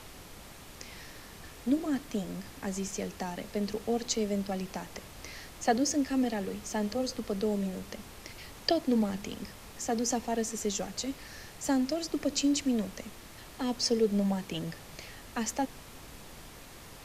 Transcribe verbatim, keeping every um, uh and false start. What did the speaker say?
Nu mă ating, a zis el tare, pentru orice eventualitate. S-a dus în camera lui, s-a întors după două minute. Tot nu mă ating. S-a dus afară să se joace, s-a întors după cinci minute. Absolut nu mă ating. A stat